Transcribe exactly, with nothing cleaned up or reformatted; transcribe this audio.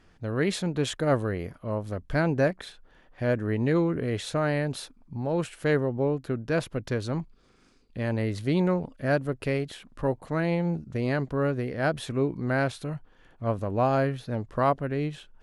The recent discovery of the Pandects had renewed a science most favorable to despotism, and his venal advocates proclaimed the emperor the absolute master of the lives and properties